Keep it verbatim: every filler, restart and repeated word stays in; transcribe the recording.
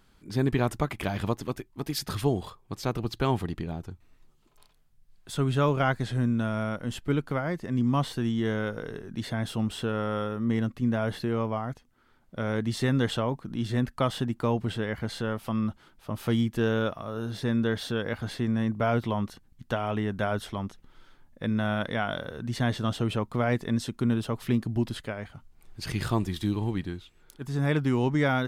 Zenderpiraten pakken krijgen. Wat, wat, wat is het gevolg? Wat staat er op het spel voor die piraten? Sowieso raken ze hun, uh, hun spullen kwijt. En die masten die, uh, die zijn soms uh, meer dan tienduizend euro waard. Uh, die zenders ook. Die zendkassen die kopen ze ergens uh, van, van failliete uh, zenders uh, ergens in, in het buitenland. Italië, Duitsland. En uh, ja, die zijn ze dan sowieso kwijt. En ze kunnen dus ook flinke boetes krijgen. Het is een gigantisch dure hobby dus. Het is een hele dure hobby, ja.